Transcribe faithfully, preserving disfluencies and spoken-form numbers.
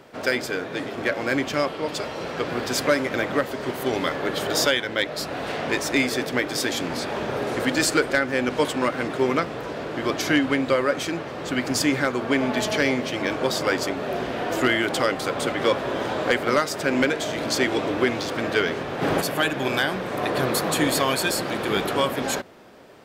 Data that you can get on any chart plotter, but we're displaying it in a graphical format, which for the sailor makes it's easier to make decisions. If we just look down here in the bottom right hand corner, we've got true wind direction, so we can see how the wind is changing and oscillating through the time step. So we've got, over the last ten minutes, you can see what the wind has been doing. It's available now. It comes in two sizes. We do a twelve inch